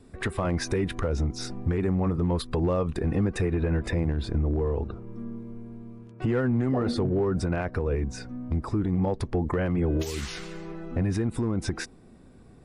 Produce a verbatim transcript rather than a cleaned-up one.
electrifying stage presence made him one of the most beloved and imitated entertainers in the world. He earned numerous awards and accolades, including multiple Grammy Awards, and his influence extended